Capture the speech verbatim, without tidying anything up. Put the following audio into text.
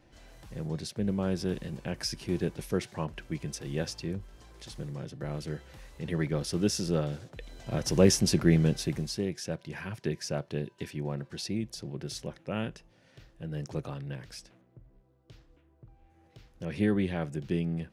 And we'll just minimize it and execute it. The first prompt we can say yes to. Just minimize the browser. And here we go. So this is a, uh, it's a license agreement. So you can say accept. You have to accept it if you want to proceed. So we'll just select that and then click on next. Now here we have the Bing